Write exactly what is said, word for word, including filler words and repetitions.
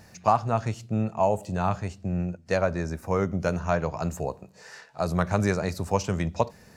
Sprachnachrichten auf die Nachrichten derer, der sie folgen, dann halt auch antworten. Also man kann sich das eigentlich so vorstellen wie ein Podcast.